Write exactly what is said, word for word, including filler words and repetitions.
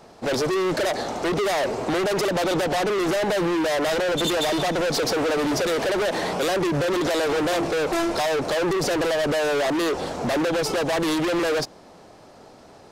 పరిస్థితి ఇక్కడ పూర్తిగా మూడంచెల భద్రతతో పాటు నిజామాబాద్ నగరంలో పూర్తిగా వన్ ఫార్టీ ఫోర్ సెక్షన్ కూడా విధించారు. ఎక్కడ ఎలాంటి ఇబ్బందులు కలగకుండా కౌంటింగ్ సెంటర్ల వద్ద అన్ని బందోబస్తుతో పాటు ఈవీఎంలో